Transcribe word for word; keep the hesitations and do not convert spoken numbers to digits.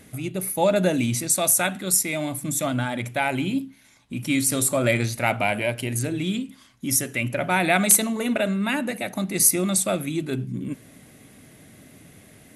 vida fora dali. Você só sabe que você é uma funcionária que está ali e que os seus colegas de trabalho é aqueles ali e você tem que trabalhar, mas você não lembra nada que aconteceu na sua vida